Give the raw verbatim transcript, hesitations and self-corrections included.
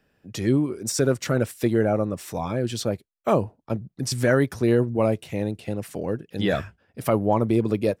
do instead of trying to figure it out on the fly. It was just like, oh, I'm, it's very clear what I can and can't afford. And yeah, if I want to be able to get